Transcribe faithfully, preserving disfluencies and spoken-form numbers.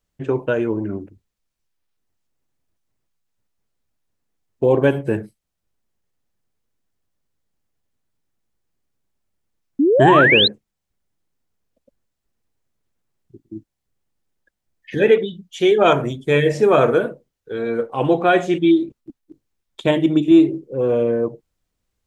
çok daha iyi oynuyordu. Forvet de. Evet, evet. Şöyle bir şey vardı, hikayesi vardı. Ee, Amokachi bir kendi milli